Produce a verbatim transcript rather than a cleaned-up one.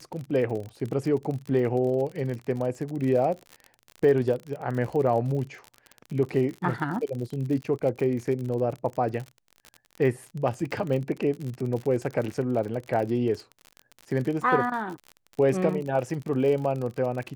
complejo, siempre ha sido complejo en el tema de seguridad, pero ya ha mejorado mucho. Lo que nosotros Ajá. tenemos un dicho acá que dice no dar papaya, es básicamente que tú no puedes sacar el celular en la calle y eso. ¿Sí me entiendes? Pero Ah, puedes mm, caminar sin problema, no te van a quitar